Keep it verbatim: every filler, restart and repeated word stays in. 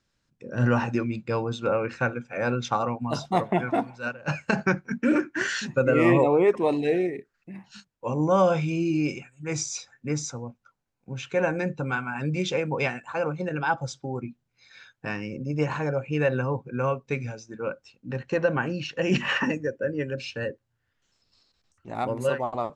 الواحد يوم يتجوز بقى ويخلف عيال شعرهم اصفر وعيونهم زرق. بدل ما ايه هو. نويت ولا ايه؟ والله يعني لسه لسه برضه. المشكلة إن أنت ما, ما عنديش أي م... يعني الحاجة الوحيدة اللي معايا باسبوري. يعني دي دي الحاجة الوحيدة اللي هو اللي هو بتجهز دلوقتي، غير كده معيش أي حاجة تانية غير شهادة. يا عم والله. صعب على